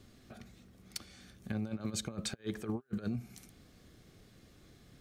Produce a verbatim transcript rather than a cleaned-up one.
And then I'm just going to take the ribbon